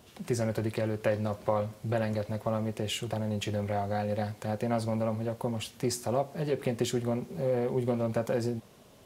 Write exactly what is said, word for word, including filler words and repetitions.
tizenötödik előtt egy nappal belengetnek valamit, és utána nincs időm reagálni rá. Tehát én azt gondolom, hogy akkor most tiszta lap. Egyébként is úgy, gond, úgy gondolom, tehát ez